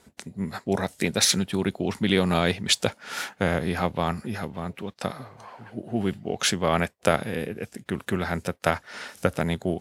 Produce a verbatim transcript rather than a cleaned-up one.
murhattiin tässä nyt juuri kuusi miljoonaa ihmistä ihan vaan, ihan vaan tuota huvin vuoksi, vaan että et, kyllähän tätä, tätä niin kuin